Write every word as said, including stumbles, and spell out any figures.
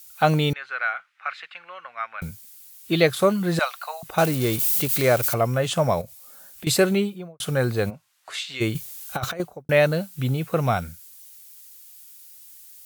आंनि नोजोरा फारसेथिंल' नङामोन। इलेक्सन रिजाल्टखौ फारियै डिक्लेयार खालामनाय समाव बिसोरनि इम'सनेलजों खुसियै आखाइ खबनायानो बिनि फोरमान।